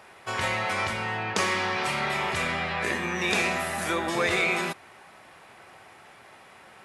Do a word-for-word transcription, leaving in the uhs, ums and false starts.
Beneath the waves.